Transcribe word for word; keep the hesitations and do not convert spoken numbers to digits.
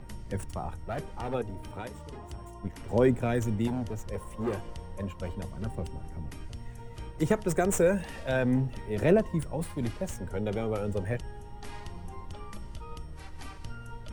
F zwei Punkt acht bleibt, aber die Freistellung, das heißt die Streukreise, dem das F vier entsprechend auf einer Vollformatkamera. Ich habe das Ganze ähm, relativ ausführlich testen können, da werden wir bei unserem Hash